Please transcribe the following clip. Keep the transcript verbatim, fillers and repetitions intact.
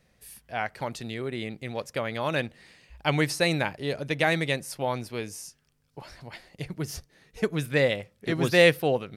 uh, continuity in, in what's going on. And and we've seen that. The game against Swans was, it was, it was there. It, it was, was there for them.